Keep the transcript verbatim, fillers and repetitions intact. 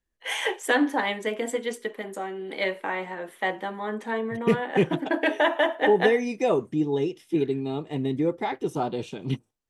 Sometimes, I guess it just depends on if I have fed them on time or not. Well, there you go. Be late feeding them and then do a practice audition.